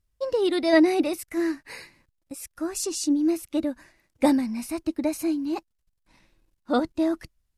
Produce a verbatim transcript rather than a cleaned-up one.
んでいるではないですか。少ししみますけど、我慢なさってくださいね。放っておく